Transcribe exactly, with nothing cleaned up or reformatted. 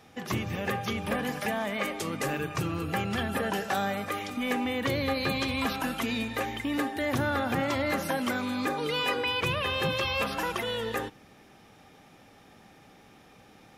जिधर जिधर जाए उधर तू ही नजर आए, ये मेरे इश्क की इंतहा है सनम, ये मेरे इश्क की।